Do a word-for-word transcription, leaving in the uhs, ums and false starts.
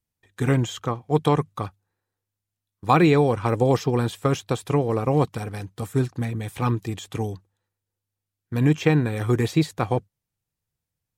grönska och torka. Varje år har vårsolens första strålar återvänt och fyllt mig med framtidstro. Men nu känner jag hur det sista hopp